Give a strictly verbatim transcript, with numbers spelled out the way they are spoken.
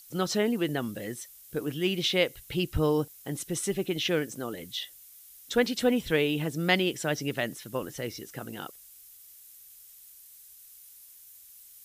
not only with numbers, but with leadership, people, and specific insurance knowledge. twenty twenty-three has many exciting events for Bolton Associates coming up.